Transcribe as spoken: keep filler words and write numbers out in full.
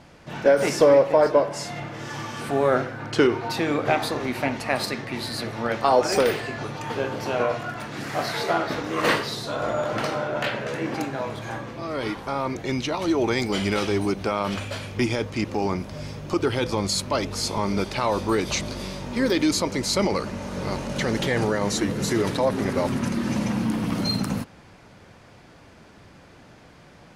That's uh, five bucks. For two. Two absolutely fantastic pieces of rib. I'll say. That uh, us starts for me is uh, eighteen dollars a pound. All right. Um, in jolly old England, you know, they would um, behead people and put their heads on spikes on the Tower Bridge. Here they do something similar. I'll turn the camera around so you can see what I'm talking about.